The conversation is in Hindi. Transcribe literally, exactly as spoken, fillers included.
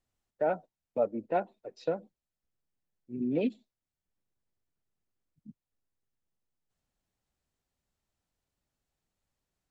टा बबीता। अच्छा। मिन्नी।